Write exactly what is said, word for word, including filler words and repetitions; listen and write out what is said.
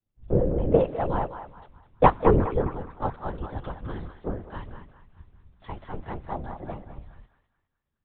ไม่เพียงแต่ว่าจับจับเรื่องก่อนก่อนที่จะจบมาใครทำการการแสดง